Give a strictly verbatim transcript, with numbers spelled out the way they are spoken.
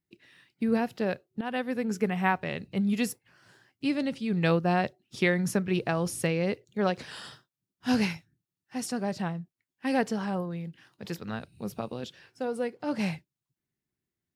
you have to, not everything's going to happen. And you just, even if you know that, hearing somebody else say it, you're like, okay, I still got time. I got till Halloween, which is when that was published. So I was like, okay,